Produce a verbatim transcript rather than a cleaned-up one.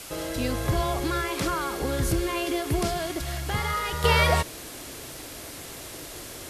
You thought my heart was made of wood, but I can't.